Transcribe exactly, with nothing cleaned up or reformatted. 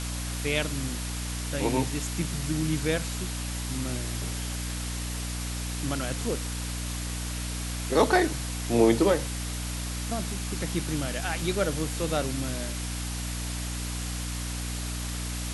inferno, tens uhum. esse tipo de universo, mas, mas não é terror. Ok, muito bem. Pronto, fica aqui a primeira. Ah, e agora vou só dar uma...